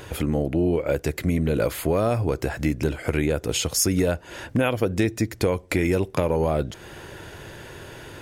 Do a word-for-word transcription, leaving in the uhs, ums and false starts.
في الموضوع تكميم للأفواه وتحديد للحريات الشخصية. بنعرف قد ايه تيك توك يلقى رواج